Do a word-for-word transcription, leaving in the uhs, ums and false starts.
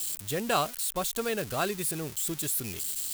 జెండా స్పష్టమైన గాలి దిశను సూచిస్తుంది.